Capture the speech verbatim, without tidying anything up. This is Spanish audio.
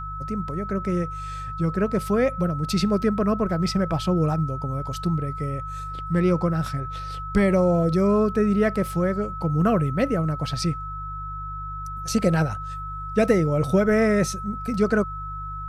tiempo. Yo creo que yo creo que fue, bueno, muchísimo tiempo no, porque a mí se me pasó volando, como de costumbre, que me lío con Ángel. Pero yo te diría que fue como una hora y media, una cosa así. Así que nada, ya te digo, el jueves yo creo